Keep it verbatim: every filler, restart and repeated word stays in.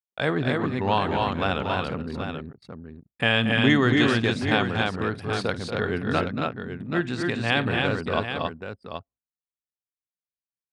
Everything, Everything was wrong in Atlanta, Atlanta, Atlanta, Atlanta for some reason. And, and we were we just were getting hammered, hammered for the second period. Not, not, we're just getting hammered, hammered, that's all. That's all.